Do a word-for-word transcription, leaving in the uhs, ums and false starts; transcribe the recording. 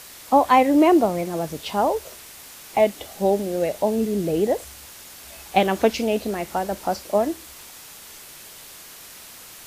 Oh, I remember when I was a child, at home we were only ladies, and unfortunately my father passed on.